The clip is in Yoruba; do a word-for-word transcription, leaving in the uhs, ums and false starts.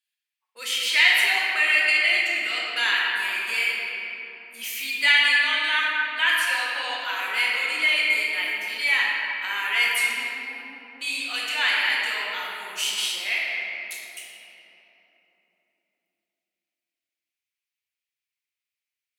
Òṣìṣẹ́ tí ó perégedé jùlọ gba àmì ẹ̀yẹ ìfidánilọ́lá láti ọwọ́ ààrẹ orílẹ̀-èdè Nàìjíríà Ààrẹ Tinubu ní ọjọ́ àyájọ́ àwọn òṣìṣẹ́.